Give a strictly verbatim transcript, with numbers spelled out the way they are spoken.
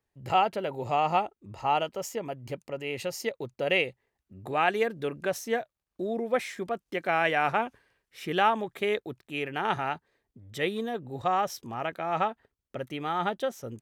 धातलगुहाः भारतस्य मध्यप्रदेशस्य उत्तरे ग्वालियर् दुर्गस्य ऊर्वश्युपत्यकायाः शिलामुखे उत्कीर्णाः जैनगुहास्मारकाः प्रतिमाः च सन्ति।